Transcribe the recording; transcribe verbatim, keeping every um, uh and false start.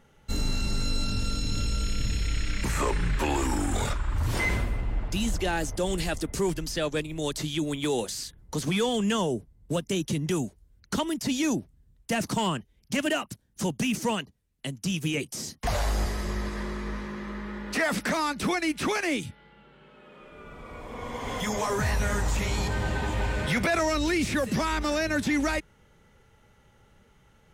The Blue. These guys don't have to prove themselves anymore to you and yours, because we all know what they can do. Coming to you, DEFCON, give it up for B-Front and Deviates. DEFCON twenty twenty. You are energy. You better unleash your primal energy right